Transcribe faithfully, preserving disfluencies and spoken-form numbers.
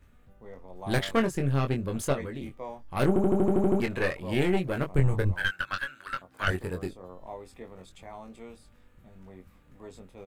லக்ஷ்மண சின்ஹாவின் வம்சாவளி அரு என்ற ஏழை வனப்பெண்ணுடன் பிறந்த மகன் மூலம் வாழ்கிறது.